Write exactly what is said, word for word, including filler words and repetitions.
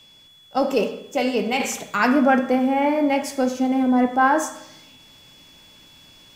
Okay okay, चलिए next आगे बढ़ते हैं। नेक्स्ट क्वेश्चन है हमारे पास,